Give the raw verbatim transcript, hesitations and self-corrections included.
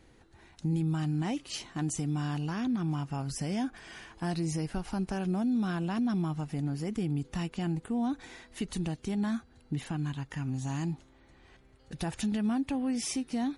ny manaiky an'izay mahalana mahavavy izay a ary izay fahafantaranao ny mahalana mahavavy anao izay dia mitaky ihany koa fitondratena mifanaraka amin'izany. Drafitr'Andriamanitra hoy isika